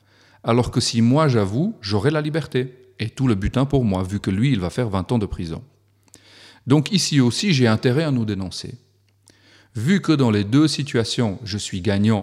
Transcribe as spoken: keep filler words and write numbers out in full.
Alors que si moi j'avoue, j'aurai la liberté. Et tout le butin pour moi, vu que lui, il va faire vingt ans de prison. Donc ici aussi, j'ai intérêt à nous dénoncer. Vu que dans les deux situations, je suis gagnant